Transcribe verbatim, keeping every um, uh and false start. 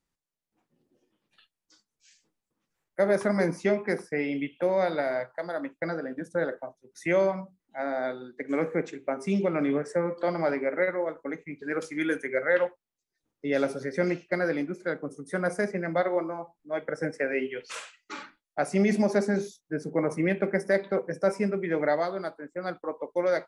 Cabe hacer mención que se invitó a la Cámara Mexicana de la Industria de la Construcción, al Tecnológico de Chilpancingo, a la Universidad Autónoma de Guerrero, al Colegio de Ingenieros Civiles de Guerrero y a la Asociación Mexicana de la Industria de la Construcción A C, sin embargo, no, no hay presencia de ellos. Asimismo, se hace de su conocimiento que este acto está siendo videograbado en atención al protocolo de